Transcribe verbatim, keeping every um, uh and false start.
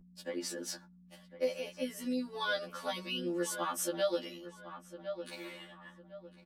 spaces. Isn't one claiming responsibility?